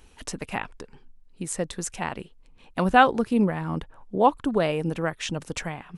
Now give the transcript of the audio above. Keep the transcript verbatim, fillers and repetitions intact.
to the captain," he said to his caddy, and without looking round, walked away in the direction of the tram.